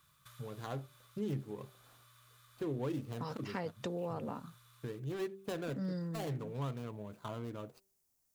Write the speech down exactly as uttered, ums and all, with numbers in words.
抹茶腻度，就我以前特别、哦、太多了。对，因为在那太浓了、嗯、那个抹茶的味道。